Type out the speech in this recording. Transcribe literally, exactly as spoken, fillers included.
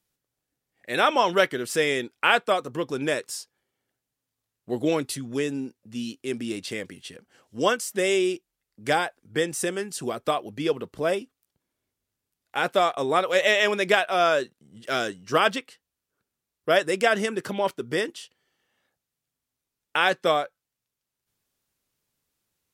And I'm on record of saying I thought the Brooklyn Nets were going to win the N B A championship. Once they got Ben Simmons, who I thought would be able to play, I thought a lot of, and, and when they got uh, uh, Dragic, right, they got him to come off the bench. I thought